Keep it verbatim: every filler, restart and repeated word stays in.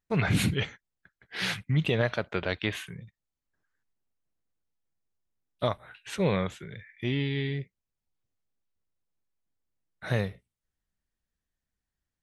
そうなんですね。見てなかっただけっすね。あ、そうなんですね。ええ、はい。